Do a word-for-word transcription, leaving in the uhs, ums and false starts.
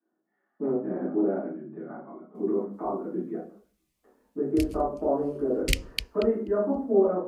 Mm. Eh, och det är den inte i det här fallet. Och då faller bygget. Med sista spaning. Hörrni, jag får få en